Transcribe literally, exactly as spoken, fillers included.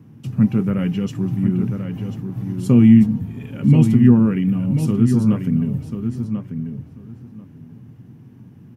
printer that I just reviewed. That I just reviewed. So you, so most you, of you already know. So this is nothing new. So this is nothing new.